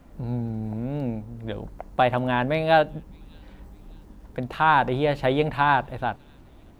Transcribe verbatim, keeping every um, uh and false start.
อืมเดี๋ยวไปทำงานไม่งั้นก็เป็นทาสไอ้เหี้ยใช้เยี่ยงทาสไอ้สัตว์